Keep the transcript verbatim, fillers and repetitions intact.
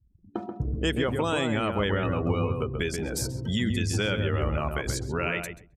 If you're flying halfway around the world for business, you deserve your own office, right?